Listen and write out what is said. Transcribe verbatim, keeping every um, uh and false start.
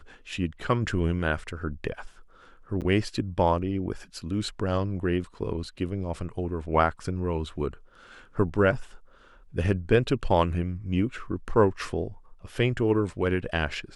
she had come to him after her death, her wasted body with its loose brown grave clothes giving off an odor of wax and rosewood, her breath that had bent upon him, mute, reproachful, a faint odor of wetted ashes.